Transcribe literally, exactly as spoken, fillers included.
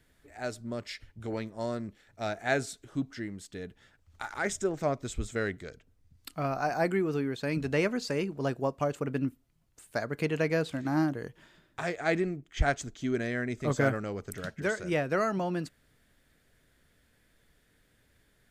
as much going on uh, as Hoop Dreams did, I-, I still thought this was very good. Uh, I-, I agree with what you were saying. Did they ever say like what parts would have been fabricated, I guess, or not? Or I, I didn't catch the Q and A or anything, okay. So I don't know what the director there, said. Yeah, there are moments